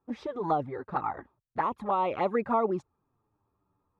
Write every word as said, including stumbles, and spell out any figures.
You should love your car. That's why every car we